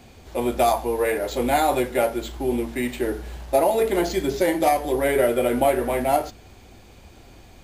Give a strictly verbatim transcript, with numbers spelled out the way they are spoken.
of the Doppler radar. So now they've got this cool new feature. Not only can I see the same Doppler radar that I might or might not see